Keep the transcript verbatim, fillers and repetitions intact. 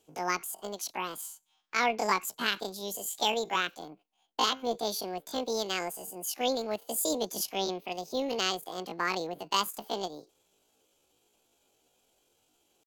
Deluxe and Express. Our deluxe package uses Scary Grafton, back mutation with T M P analysis and screening with Faceba to screen for the humanized antibody with the best affinity.